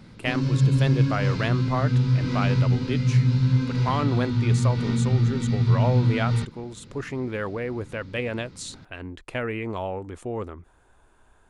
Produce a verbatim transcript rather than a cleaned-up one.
Camp was defended by a rampart and by a double ditch, but on went the assaulting soldiers over all the obstacles, pushing their way with their bayonets and carrying all before them.